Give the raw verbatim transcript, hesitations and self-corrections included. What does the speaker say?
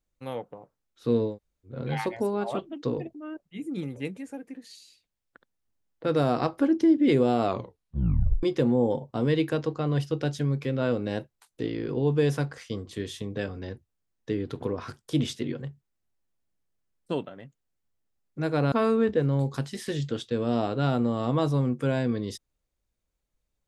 なのか。そう。だね、そこはちょっと。ディズニーに限定されてるし。ただ、Apple ティーブイ は、見てもアメリカとかの人たち向けだよねっていう、欧米作品中心だよねっていうところははっきりしてるよね。そうだね。だから、買う上での勝ち筋としては、だあの、Amazon プライムに